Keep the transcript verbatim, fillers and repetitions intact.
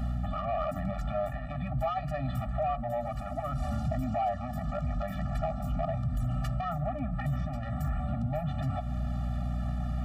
I mean, it's, uh, if you buy things for far below what they're worth, and you buy a group of them, you basically don't lose money. Ron, what do you consider the most important?